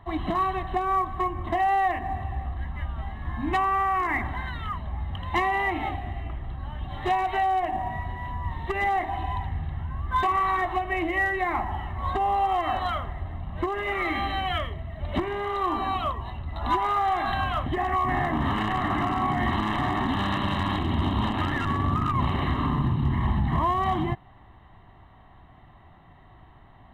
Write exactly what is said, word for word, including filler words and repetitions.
We count it down from ten, nine, eight, seven, six, five, let me hear ya, four, three, two, one, gentlemen.